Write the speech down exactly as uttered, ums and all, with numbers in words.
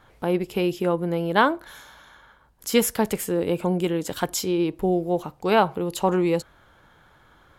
와이비케이 기업은행이랑 지에스칼텍스의 경기를 이제 같이 보고 갔고요. 그리고 저를 위해서